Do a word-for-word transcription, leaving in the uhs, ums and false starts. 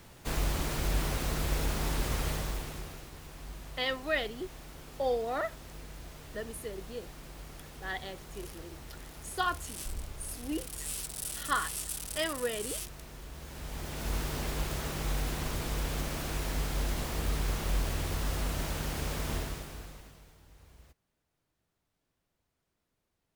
and ready, or, let me say it again, a lot of adjectives, lady. Salty, sweet, hot, and ready.